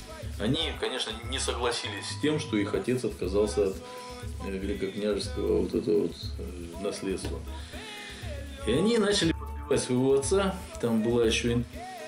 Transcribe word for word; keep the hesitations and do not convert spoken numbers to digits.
Они, конечно, не согласились с тем, что их отец отказался от великокняжеского вот этого вот наследства. И они начали подбивать своего отца. Там была еще